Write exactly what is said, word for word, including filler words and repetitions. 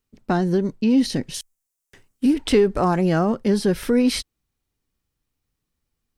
by the users. YouTube audio is a free